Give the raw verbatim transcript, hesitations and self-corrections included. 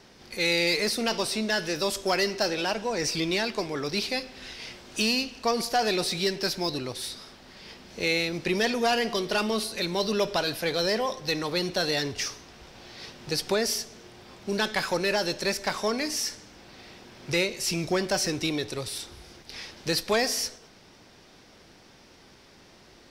Eh, es una cocina de dos cuarenta de largo, es lineal como lo dije, y consta de los siguientes módulos. Eh, en primer lugar encontramos el módulo para el fregadero de noventa de ancho. Después una cajonera de tres cajones de cincuenta centímetros. Después